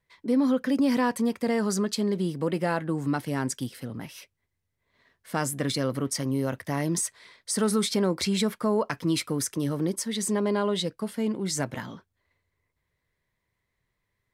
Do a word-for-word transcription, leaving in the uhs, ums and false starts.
by mohl klidně hrát některého z mlčenlivých bodyguardů v mafiánských filmech. Faz držel v ruce New York Times s rozluštěnou křížovkou a knížkou z knihovny, což znamenalo, že kofein už zabral.